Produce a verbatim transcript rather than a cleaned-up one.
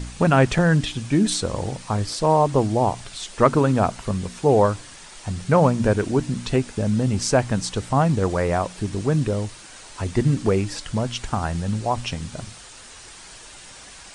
When I turned to do so, I saw the lot struggling up from the floor, and knowing that it wouldn't take them many seconds to find their way out through the window, I didn't waste much time in watching them.